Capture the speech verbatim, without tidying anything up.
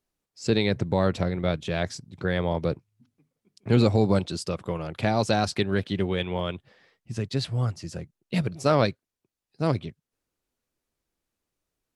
sitting at the bar talking about Jack's grandma, but there's a whole bunch of stuff going on. Cal's asking Ricky to win one. He's like, just once. He's like, yeah, but it's not like, it's not like you.